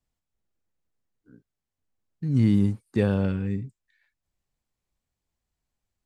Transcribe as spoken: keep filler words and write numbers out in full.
Cái gì trời.